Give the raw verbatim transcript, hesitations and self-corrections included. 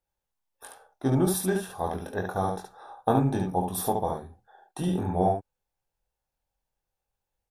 Genüsslich radelt Eckhart an den Autos vorbei, die im Morgen